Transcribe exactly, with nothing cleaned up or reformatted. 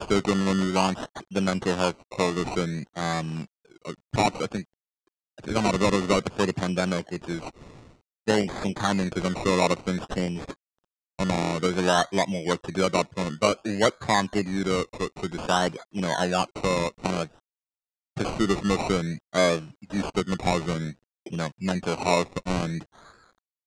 So when we launched the mental health coalition, um, talked, I think, I think a lot about it was about before the pandemic, which is very interesting timing because I'm sure a lot of things changed. And uh, there's a lot, lot more work to do at that point. But what prompted you to, to, to decide, you know, I want to kind of pursue this mission of destigmatizing, you know, mental health, and